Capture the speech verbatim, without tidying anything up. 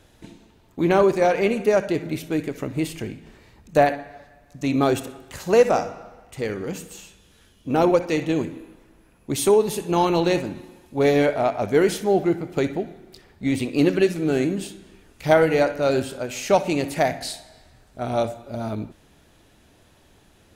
We know without any doubt, Deputy Speaker, from history that the most clever terrorists know what they're doing. We saw this at nine eleven, where uh, a very small group of people, using innovative means, carried out those uh, shocking attacks uh, um,